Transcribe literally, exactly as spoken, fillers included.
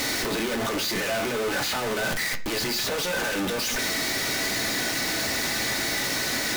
podríem considerar-ne una fauna, i es disposa en dos